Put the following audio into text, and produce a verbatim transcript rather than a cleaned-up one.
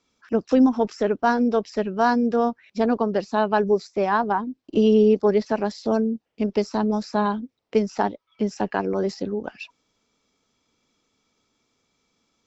Lo fuimos observando, observando, ya no conversaba, balbuceaba y por esa razón empezamos a pensar en sacarlo de ese lugar.